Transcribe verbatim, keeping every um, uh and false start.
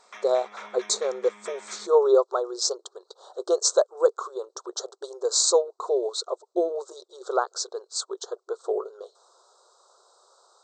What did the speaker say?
There I turned the full fury of my resentment against that recreant which had been the sole cause of all the evil accidents which had befallen me.